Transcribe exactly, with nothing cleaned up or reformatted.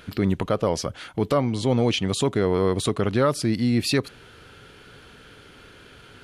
кто не покатался. Вот там зона очень высокая, высокой радиации, и все...